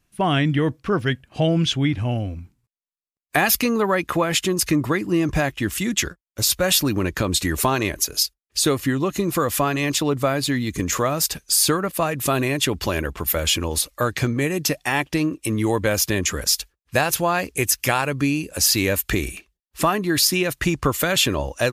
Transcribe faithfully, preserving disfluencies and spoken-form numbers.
Find your perfect home sweet home. Asking the right questions can greatly impact your future, especially when it comes to your finances. So if you're looking for a financial advisor you can trust, certified financial planner professionals are committed to acting in your best interest. That's why it's got to be a C F P. Find your C F P professional at